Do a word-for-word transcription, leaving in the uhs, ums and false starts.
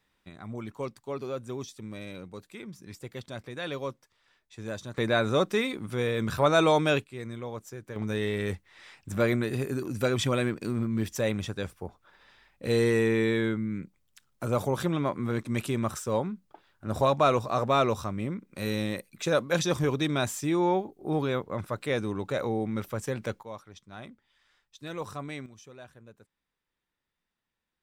אמרו לי, כל, כל תעודת זהות שאתם בודקים, להסתכל שנת לידה, לראות שזה השנת לידה הזאתי, ומכוונה לא אומר, כי אני לא רוצה יותר מדי דברים, דברים שאולי מבצעים לשתף פה. אז אנחנו הולכים ומקימים מחסום, אנחנו ארבעה, ארבעה לוחמים, איך שאנחנו יורדים מהסיור, אורי המפקד, הוא, לוקח, הוא מפצל את הכוח לשניים, שני לוחמים, הוא שולח עמדת